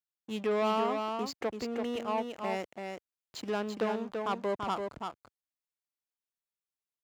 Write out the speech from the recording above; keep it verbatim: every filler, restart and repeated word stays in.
Eudora is dropping me off at Chelandong Harbour Park.